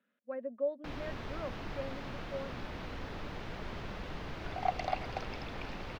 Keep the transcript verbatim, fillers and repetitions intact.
Why, the golden-haired girl standing before him.